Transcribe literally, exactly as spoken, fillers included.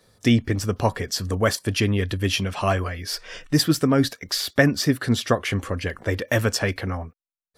deep into the pockets of the West Virginia Division of Highways. This was the most expensive construction project they'd ever taken on.